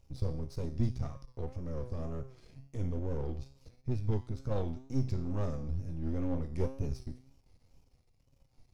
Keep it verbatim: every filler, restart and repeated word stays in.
some would say the top ultramarathoner in the world. His book is called Eat and Run, and you're going to want to get this.